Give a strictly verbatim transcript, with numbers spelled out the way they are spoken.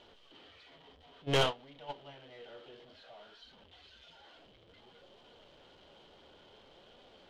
No, we don't laminate our business cards.